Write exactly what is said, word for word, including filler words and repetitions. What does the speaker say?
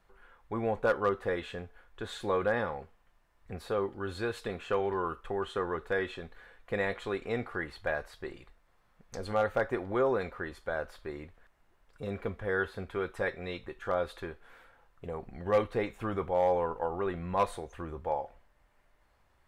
we want that rotation to slow down. And so resisting shoulder or torso rotation can actually increase bat speed. As a matter of fact, it will increase bat speed in comparison to a technique that tries to, you know, rotate through the ball or, or really muscle through the ball.